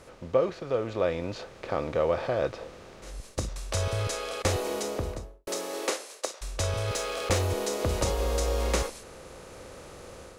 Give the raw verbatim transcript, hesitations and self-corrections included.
both of those lanes can go ahead.